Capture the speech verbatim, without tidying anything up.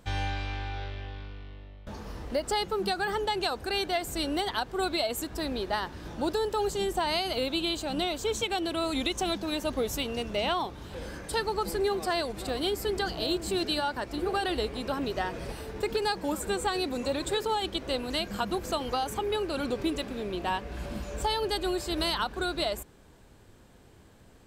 내 차의 품격을 한 단계 업그레이드할 수 있는 아프로뷰 에스 투입니다. 모든 통신사의 내비게이션을 실시간으로 유리창을 통해서 볼 수 있는데요. 최고급 승용차의 옵션인 순정 에이치 유 디와 같은 효과를 내기도 합니다. 특히나 고스트상의 문제를 최소화했기 때문에 가독성과 선명도를 높인 제품입니다. 사용자 중심의 아프로뷰 에스